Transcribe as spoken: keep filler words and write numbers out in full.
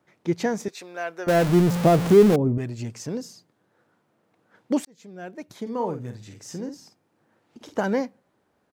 Geçen seçimlerde verdiğiniz partiye mi oy vereceksiniz? Bu seçimlerde kime oy vereceksiniz? İki tane